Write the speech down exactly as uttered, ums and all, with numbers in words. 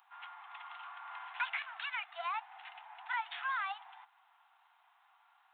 I couldn't get her, Dad, but I tried.